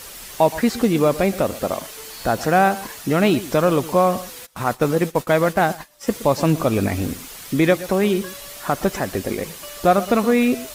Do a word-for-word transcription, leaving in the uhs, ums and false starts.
office को जीवा पई तरतर ता छड़ा जड़े इतर लोक हाथ धरी पकाइबाटा से पसंद कले नहीं विरक्त होई हाथ छाटिदेले तरतर होई